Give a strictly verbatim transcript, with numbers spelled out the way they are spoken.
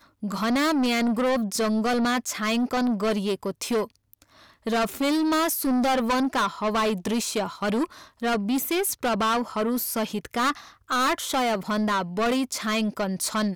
घना म्यानग्रोभ जङ्गलमा छायाङ्कन गरिएको थियो र फिल्ममा सुन्दरवनका हवाई दृश्यहरू र विशेष प्रभावहरू सहितका आठ सयभन्दा बढी छायाङ्कन छन्।